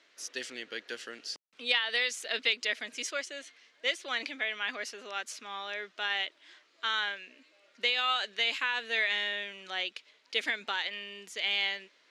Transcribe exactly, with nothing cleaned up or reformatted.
It's definitely a big difference. Yeah, there's a big difference. These horses, this one compared to my horse is a lot smaller, but um, they all they have their own like different buttons, and